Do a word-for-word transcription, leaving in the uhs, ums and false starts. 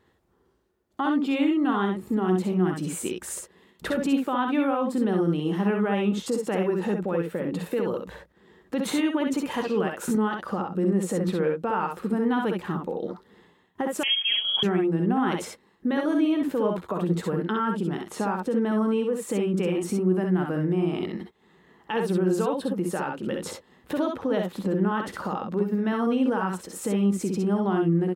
On June ninth, nineteen ninety-six, twenty-five-year-old Melanie had arranged to stay with her boyfriend, Philip. The two went to Cadillac's nightclub in the centre of Bath with another couple. At some point during the night, Melanie and Philip got into an argument after Melanie was seen dancing with another man. As a result of this argument, Philip left the nightclub with Melanie last seen sitting alone in the